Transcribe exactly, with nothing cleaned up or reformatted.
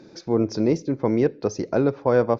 wurden zunächst informiert, dass sie alle Feuerwaffen